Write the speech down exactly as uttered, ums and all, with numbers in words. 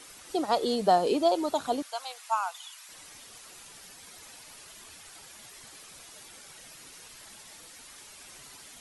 أنتِ معاه إيه ده؟ إيه ده المتخلف ده ما ينفعش.